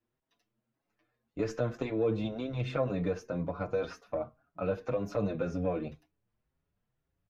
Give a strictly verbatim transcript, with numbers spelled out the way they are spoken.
"Jestem w tej łodzi nie niesiony gestem bohaterstwa, ale wtrącony bez woli."